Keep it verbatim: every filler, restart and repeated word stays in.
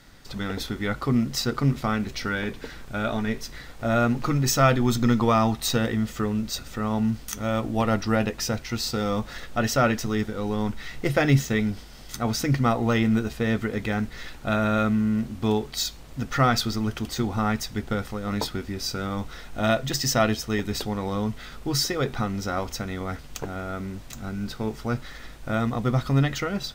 to be honest with you. I couldn't uh, couldn't find a trade uh, on it. Um, couldn't decide who was going to go out uh, in front from uh, what I'd read, et cetera. So I decided to leave it alone. If anything, I was thinking about laying the, the favourite again, um, but the price was a little too high, to be perfectly honest with you. So uh, just decided to leave this one alone. We'll see how it pans out anyway, um, and hopefully um, I'll be back on the next race.